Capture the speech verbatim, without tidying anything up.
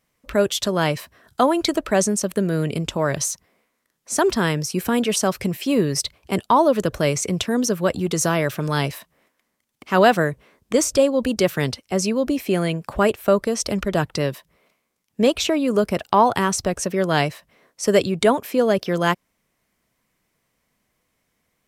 approach to life, owing to the presence of the moon in Taurus. Sometimes you find yourself confused and all over the place in terms of what you desire from life. However, this day will be different as you will be feeling quite focused and productive. Make sure you look at all aspects of your life so that you don't feel like you're lacking